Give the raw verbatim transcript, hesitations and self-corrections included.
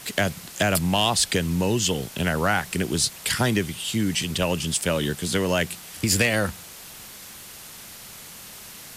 at, at a mosque in Mosul in Iraq, and it was kind of a huge intelligence failure because they were like, he's there.